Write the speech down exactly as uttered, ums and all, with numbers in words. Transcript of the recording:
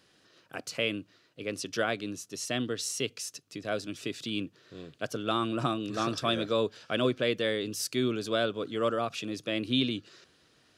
at ten against the Dragons, December sixth, two thousand fifteen. Mm. That's a long, long, long time yeah. ago. I know he played there in school as well, but your other option is Ben Healy.